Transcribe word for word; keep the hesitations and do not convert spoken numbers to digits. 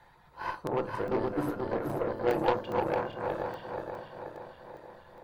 What do I want to wear?